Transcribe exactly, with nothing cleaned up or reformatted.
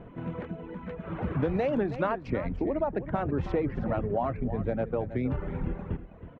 The name has not changed, but what about the conversation around Washington's N F L team?